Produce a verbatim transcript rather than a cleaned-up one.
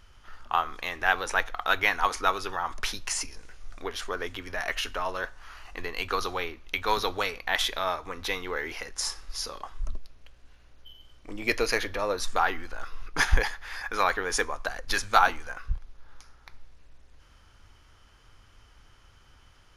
Um, and that was like, again, I was that was around peak season, which is where they give you that extra dollar, and then it goes away. It goes away actually uh, when January hits. So when you get those extra dollars, value them. That's all I can really say about that. Just value them.